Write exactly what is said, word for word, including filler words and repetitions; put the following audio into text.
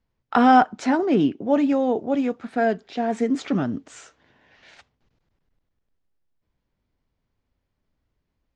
Uh, tell me, what are your what are your preferred jazz instruments?